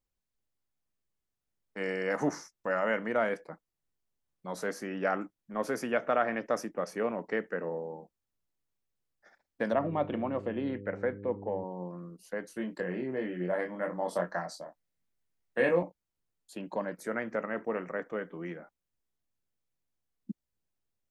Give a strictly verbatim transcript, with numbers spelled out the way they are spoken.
Eh, uf, pues a ver, mira esta. No sé si ya, no sé si ya estarás en esta situación o qué, pero tendrás un matrimonio feliz y perfecto con sexo increíble y vivirás en una hermosa casa, pero sin conexión a internet por el resto de tu vida.